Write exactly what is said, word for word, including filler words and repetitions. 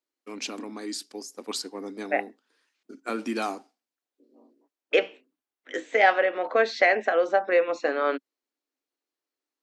non ci avrò mai risposta, forse quando andiamo Beh. al di là. E se avremo coscienza lo sapremo, se non